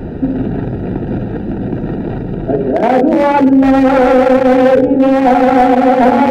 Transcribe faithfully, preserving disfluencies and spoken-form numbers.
أشهد أن لا إله